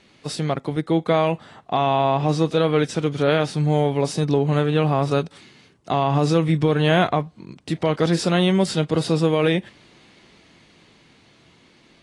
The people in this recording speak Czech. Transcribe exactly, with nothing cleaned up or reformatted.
Vlastně Marko vykoukal a hazel teda velice dobře, já jsem ho vlastně dlouho neviděl házet a hazel výborně a ti palkaři se na něj moc neprosazovali.